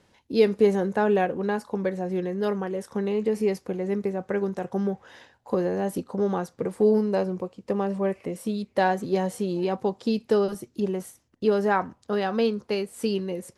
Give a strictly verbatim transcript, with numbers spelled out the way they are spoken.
y empieza a entablar unas conversaciones normales con ellos y después les empieza a preguntar como cosas así como más profundas, un poquito más fuertecitas y así de a poquitos y les, y o sea, obviamente sin